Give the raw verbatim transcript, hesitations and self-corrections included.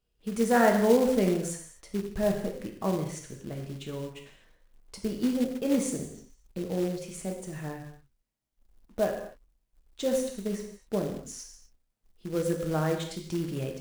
He desired of all things to be perfectly honest with Lady George, to be even innocent in all that he said to her. But just for this once, he was obliged to deviate